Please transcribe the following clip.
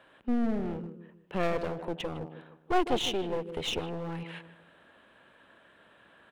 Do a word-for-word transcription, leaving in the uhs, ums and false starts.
Hmm, purred Uncle John. Where does she live, this young wife?